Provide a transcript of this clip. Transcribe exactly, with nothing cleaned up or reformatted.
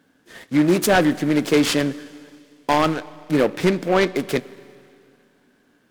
You need to have your communication on, you know, pinpoint. It can